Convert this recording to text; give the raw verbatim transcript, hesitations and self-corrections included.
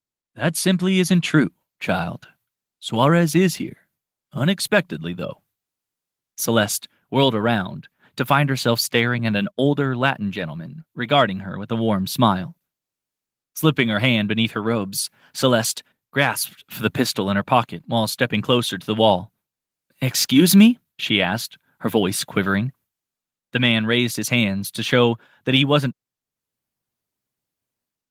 That simply isn't true, child. Suarez is here. Unexpectedly, though. Celeste whirled around to find herself staring at an older Latin gentleman, regarding her with a warm smile. Slipping her hand beneath her robes, Celeste grasped for the pistol in her pocket while stepping closer to the wall. "Excuse me?" she asked, her voice quivering. The man raised his hands to show that he wasn't